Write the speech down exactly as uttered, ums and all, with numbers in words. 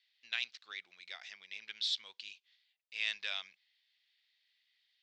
ninth grade when we got him. We named him Smokey, and um,